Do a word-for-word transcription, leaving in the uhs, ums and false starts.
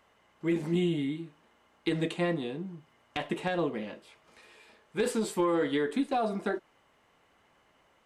with me in the canyon at the cattle ranch. This is for year two thousand thirteen.